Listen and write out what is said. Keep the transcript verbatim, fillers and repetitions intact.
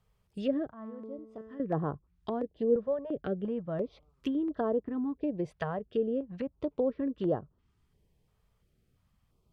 यह आयोजन सफल रहा और क्यूर्वो ने अगले वर्ष तीन कार्यक्रमों के विस्तार के लिए वित्त पोषण किया।